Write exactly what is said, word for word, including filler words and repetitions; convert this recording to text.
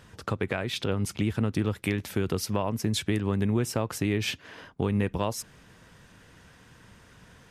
kann begeistern. Und das Gleiche natürlich gilt für das Wahnsinnsspiel, das in den U S A war, wo in Nebraska